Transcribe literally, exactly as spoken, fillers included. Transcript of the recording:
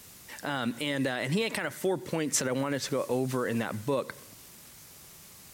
Um, and, uh, and he had kind of four points that I wanted to go over in that book.